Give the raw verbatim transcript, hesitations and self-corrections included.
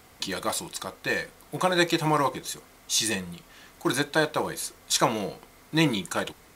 気やガスを使ってお金だけ貯まるわけですよ、自然に。これ絶対やった方がいいです。しかも年にいっかいとか